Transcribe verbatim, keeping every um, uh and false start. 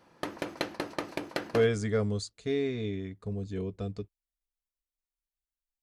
Pues digamos que como llevo tanto